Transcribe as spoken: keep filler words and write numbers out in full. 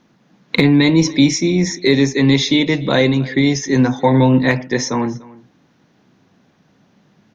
In many species, it is initiated by an increase in the hormone ecdysone.